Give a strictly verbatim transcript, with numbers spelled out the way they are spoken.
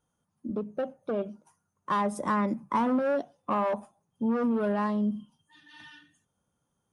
depicted as an ally of Wolverine.